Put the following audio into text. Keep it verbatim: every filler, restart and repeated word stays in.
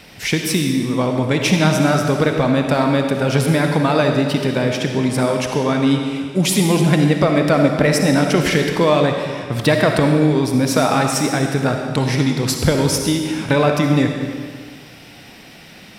Všetci, alebo väčšina z nás dobre pamätáme, teda, že sme ako malé deti teda ešte boli zaočkovaní. Už si možno ani nepamätáme presne na čo všetko, ale vďaka tomu sme sa aj si aj teda dožili dospelosti relatívne